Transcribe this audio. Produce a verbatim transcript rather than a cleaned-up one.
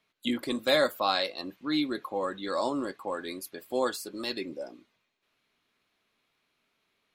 You can verify and re-record your own recordings before submitting them.